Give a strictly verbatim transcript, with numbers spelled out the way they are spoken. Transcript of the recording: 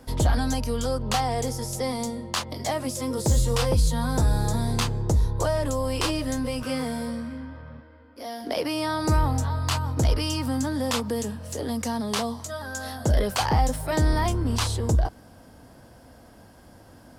Tryna make you look bad, it's a sin. In every single situation, where do we even begin? Yeah. Maybe I'm wrong, maybe even a little bitter, feeling kinda low. But if I had a friend like me, shoot,